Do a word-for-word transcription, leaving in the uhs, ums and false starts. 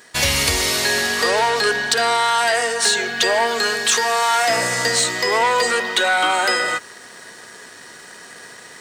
Roll the dice, you don't live twice. Roll the dice.